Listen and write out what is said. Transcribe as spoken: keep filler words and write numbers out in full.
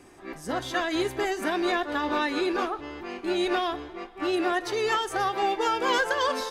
Zasza izbe zamiatała ima, ima, ima, cia zawołała zasz.